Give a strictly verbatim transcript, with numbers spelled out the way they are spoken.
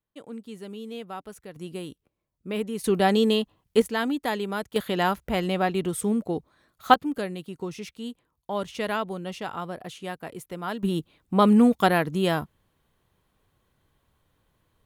ان کی زمینیں واپس کر دی گئی مہدی سوڈانی نے اسلامی تعلیمات کے خلاف پھیلنے والی رسوم کو ختم کرنے کی کوشش کی اور شراب و نشہ آور اشیاء کا استعمال بھی ممنوع قرار دیا ۔